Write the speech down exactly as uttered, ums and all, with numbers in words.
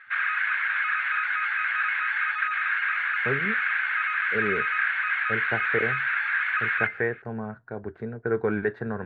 Oye, el, el café, el café tomas capuchino, pero con leche normal.